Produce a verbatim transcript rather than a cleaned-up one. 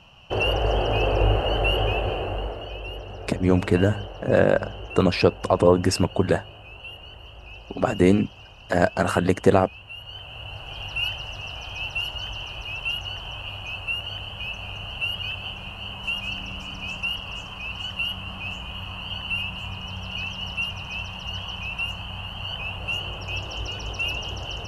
كام يوم كده، آه تنشط عضلات جسمك كلها. وبعدين آه انا خليك تلعب.